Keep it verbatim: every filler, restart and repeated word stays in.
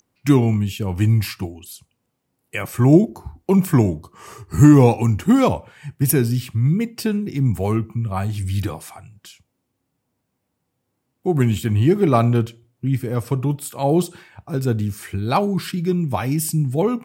stürmischer Windstoß. Er flog und flog, höher und höher, bis er sich mitten im Wolkenreich wiederfand. »Wo bin ich denn hier gelandet?« rief er verdutzt aus, als er die flauschigen weißen Wolken